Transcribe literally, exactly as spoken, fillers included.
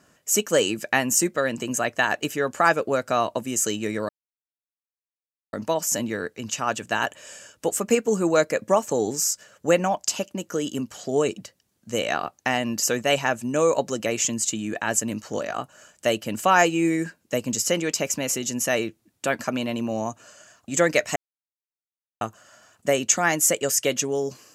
sick leave and super and things like that. If you're a private worker, obviously you're your own boss and you're in charge of that. But for people who work at brothels, we're not technically employed there. And so they have no obligations to you as an employer. They can fire you. They can just send you a text message and say, don't come in anymore. You don't get paid. They try and set your schedule